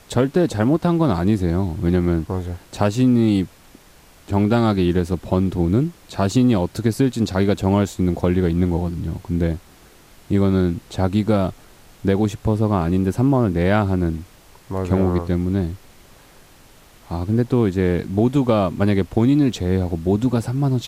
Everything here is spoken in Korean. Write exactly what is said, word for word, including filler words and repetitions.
절대 잘못한 건 아니세요. 왜냐면 맞아. 자신이 정당하게 일해서 번 돈은 자신이 어떻게 쓸진 자기가 정할 수 있는 권리가 있는 거거든요. 근데 이거는 자기가 내고 싶어서가 아닌데 삼만 원을 내야 하는 맞아. 경우이기 때문에 아 근데 또 이제 모두가 만약에 본인을 제외하고 모두가 삼만 원씩